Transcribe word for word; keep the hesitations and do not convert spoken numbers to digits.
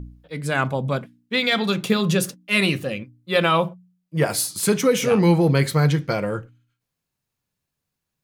example, but being able to kill just anything, you know? Yes, situation yeah. removal makes Magic better.